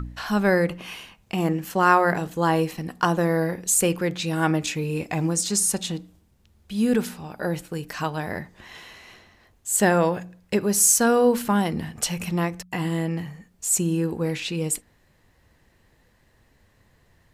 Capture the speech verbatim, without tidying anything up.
covered in flower of life and other sacred geometry, and was just such a beautiful earthly color. So it was so fun to connect and see where she is.